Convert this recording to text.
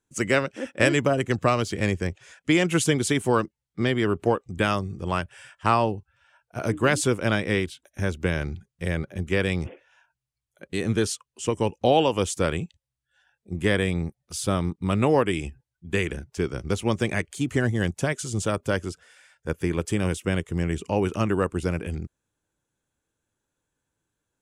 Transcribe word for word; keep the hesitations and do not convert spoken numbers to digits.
the government. Anybody can promise you anything. Be interesting to see for maybe a report down the line how aggressive N I H has been in, in getting, in this so-called all of us study, getting some minority data to them. That's one thing I keep hearing here in Texas and South Texas, that the Latino Hispanic community is always underrepresented in